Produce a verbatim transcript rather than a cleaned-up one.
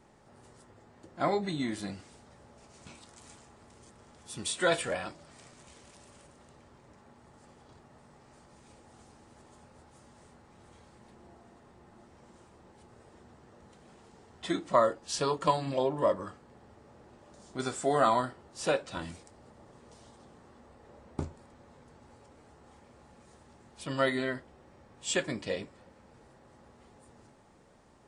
I will be using some stretch wrap two-part silicone mold rubber with a four hour set time, some regular shipping tape,